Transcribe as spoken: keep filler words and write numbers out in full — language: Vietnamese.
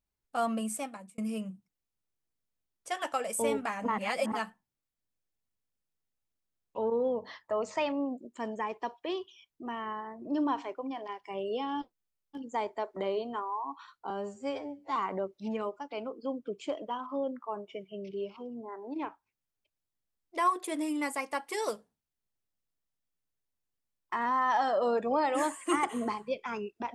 Ờ, mình xem bản truyền hình. Chắc là cậu lại xem Ồ, bản bản. Bé Ếch à? Ồ, tớ xem phần dài tập ý, mà nhưng mà phải công nhận là cái uh, dài tập đấy nó ờ, diễn tả được nhiều các cái nội dung từ truyện ra hơn, còn truyền hình thì hơi ngắn nhỉ. Đâu, truyền hình là dài tập chứ. À, ờ ờ, đúng rồi đúng rồi. À, bản điện ảnh, bạn